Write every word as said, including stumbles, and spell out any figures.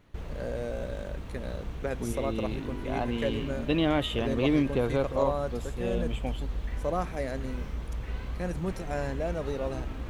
آه بعد الصلاة راح يكون في يعني كلمة، الدنيا ماشية يعني بجيب امتيازات اه بس مش مبسوط صراحة. يعني كانت متعة لا نظير لها.